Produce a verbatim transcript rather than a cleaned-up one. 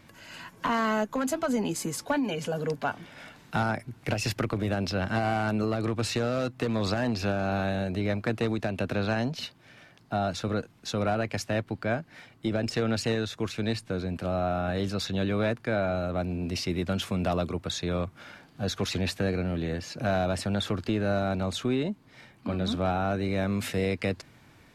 Uh, comencem pels inicis. Quan neix la Grupa? Uh, gràcies per convidar-nos. Uh, l'agrupació té molts anys, uh, diguem que té vuitanta-tres anys, uh, sobre, sobre ara aquesta època, i van ser una sèrie d'excursionistes, entre ells el senyor Llobet, que van decidir doncs, fundar l'agrupació excursionista de Granollers. Uh, va ser una sortida en el Suí, on uh-huh. es va, diguem, fer aquest